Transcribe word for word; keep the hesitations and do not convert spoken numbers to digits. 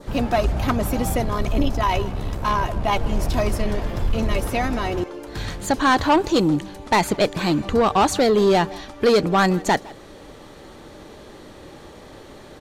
Can become a citizen on any day uh, that is chosen in those ceremonies. สภาท้องถิ่นแปดสิบเอ็ดแห่งทั่วออสเตรเลียเปลี่ยนวันจัด